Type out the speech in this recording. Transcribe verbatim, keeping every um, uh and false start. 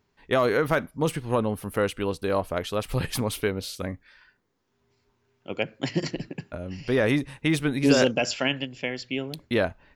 Yeah, in fact, most people probably know him from Ferris Bueller's Day Off, actually. That's probably his most famous thing. Okay. um, but yeah, he, he's been... He's he was a, the best friend in Ferris Bueller? Yeah.